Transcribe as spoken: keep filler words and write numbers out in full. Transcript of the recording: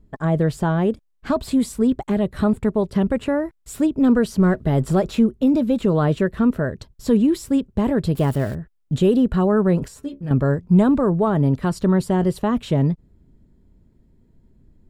either side, helps you sleep at a comfortable temperature. Sleep Number smart beds let you individualize your comfort, so you sleep better together. J D Power ranks Sleep Number number one in customer satisfaction